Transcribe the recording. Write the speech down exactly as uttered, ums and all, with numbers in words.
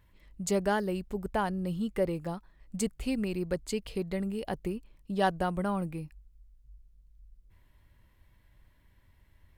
ਜਗ੍ਹਾ ਲਈ ਭੁਗਤਾਨ ਨਹੀਂ ਕਰੇਗਾ ਜਿੱਥੇ ਮੇਰੇ ਬੱਚੇ ਖੇਡਣਗੇ ਅਤੇ ਯਾਦਾਂ ਬਣਾਉਣਗੇ।